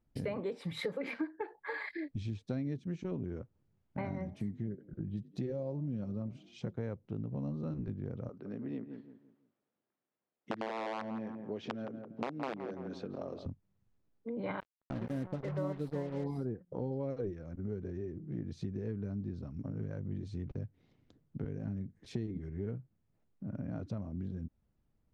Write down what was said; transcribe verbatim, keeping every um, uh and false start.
işten geçmiş oluyor. İş işten geçmiş oluyor. Yani Evet. çünkü ciddiye almıyor. Adam şaka yaptığını falan zannediyor herhalde. Ne bileyim. İlla yani başına bununla gelmesi lazım. Yani Yani doğru kadınlarda da o var söylüyorsun. ya, o var ya yani böyle birisiyle evlendiği zaman veya birisiyle böyle hani şey görüyor. "Ha, ya tamam biz de